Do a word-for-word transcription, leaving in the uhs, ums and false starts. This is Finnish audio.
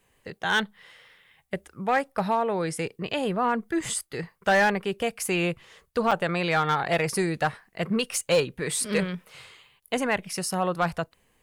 keskitytään. Että vaikka haluisi, niin ei vaan pysty. Tai ainakin keksii tuhat ja miljoonaa eri syytä, että miksi ei pysty. Mm. Esimerkiksi jos sä haluat vaihtaa